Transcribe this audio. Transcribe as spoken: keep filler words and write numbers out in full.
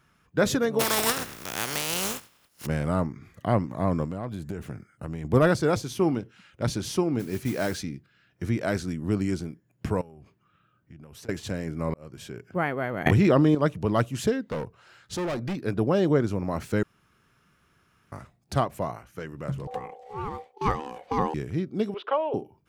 That shit ain't going nowhere. I mean, man, I'm, I'm, I don't know, man. I'm just different. I mean, but like I said, that's assuming, that's assuming if he actually, if he actually really isn't pro, you know, sex change and all the other shit. Right, right, right. But he, I mean, like, but like you said though, so like, D, and Dwayne Wade is one of my favorite, uh, top five favorite basketball players. Yeah, he nigga was cold.